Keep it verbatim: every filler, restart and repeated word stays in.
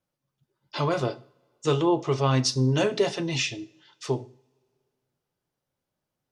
However, the law provides no definition for